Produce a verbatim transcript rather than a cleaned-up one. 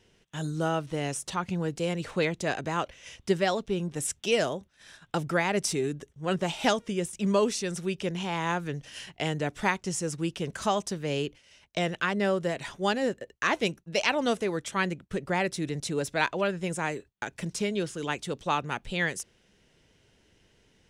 I love this. Talking with Danny Huerta about developing the skill of gratitude, one of the healthiest emotions we can have and, and uh, practices we can cultivate. And I know that one of the, I think, they, I don't know if they were trying to put gratitude into us, but I, one of the things I uh, continuously like to applaud my parents